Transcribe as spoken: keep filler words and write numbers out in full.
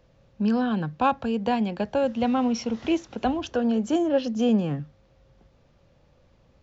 милана папа и даня готовят для мамы сюрприз потому что у нее день рождения